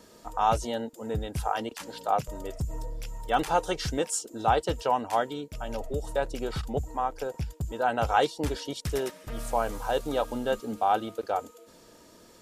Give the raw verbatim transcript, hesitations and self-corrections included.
Asien und in den Vereinigten Staaten mit. Jan-Patrick Schmitz leitet John Hardy, eine hochwertige Schmuckmarke mit einer reichen Geschichte, die vor einem halben Jahrhundert in Bali begann.